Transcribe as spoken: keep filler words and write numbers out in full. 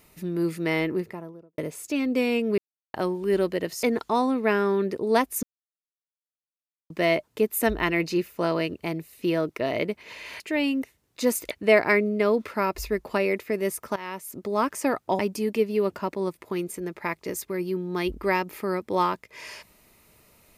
movement. We've got a little bit of standing. We've got a little bit of an all around, let's bit, get some energy flowing and feel good. Strength. Just, there are no props required for this class. Blocks are all, I do give you a couple of points in the practice where you might grab for a block.